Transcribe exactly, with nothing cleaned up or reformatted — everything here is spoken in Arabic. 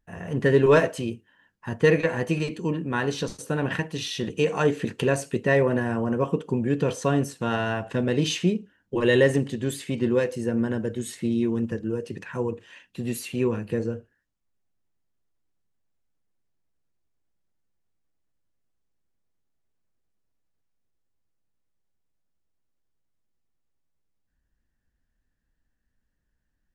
آه، انت دلوقتي هترجع هتيجي تقول معلش اصل انا ما خدتش الاي اي في الكلاس بتاعي، وانا وانا باخد كمبيوتر ساينس ف... فماليش فيه، ولا لازم تدوس فيه دلوقتي زي ما انا بدوس فيه وانت دلوقتي بتحاول تدوس فيه وهكذا؟